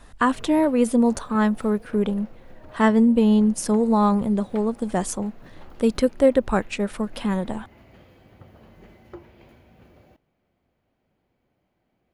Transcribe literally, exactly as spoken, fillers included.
After a reasonable time for recruiting, having been so long in the hull of the vessel, they took their departure for Canada.